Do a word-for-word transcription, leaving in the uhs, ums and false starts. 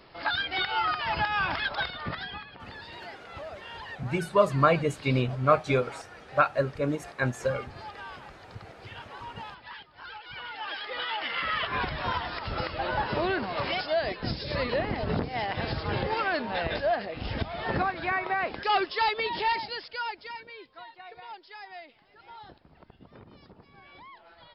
"This was my destiny, not yours," the alchemist answered. What a dick! See that? Yeah. What a dick! Come on, Jamie! Go, Jamie! Catch this guy, Jamie! Come on, Jamie!